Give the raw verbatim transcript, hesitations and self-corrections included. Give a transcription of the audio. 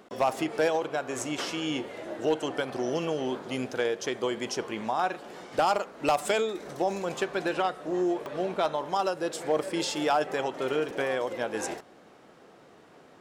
Va fi pe ordinea de zi și votul pentru unul dintre cei doi viceprimari, dar la fel vom începe deja cu munca normală, deci vor fi și alte hotărâri pe ordinea de zi.